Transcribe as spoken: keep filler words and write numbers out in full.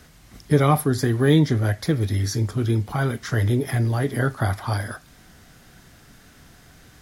It offers a range of activities including pilot training and light aircraft hire.